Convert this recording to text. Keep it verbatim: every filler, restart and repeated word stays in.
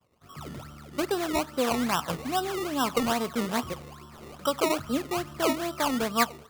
ベトナム町では今おひな巡りが行われています。ここ新生紀東名間でも